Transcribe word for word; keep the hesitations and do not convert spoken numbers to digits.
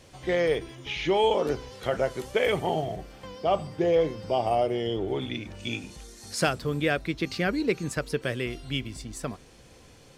के शोर खटकते हों, तब देख बहारे होली की। साथ होंगे आपकी चिट्ठियां भी, लेकिन सबसे पहले बीबीसी समाचार।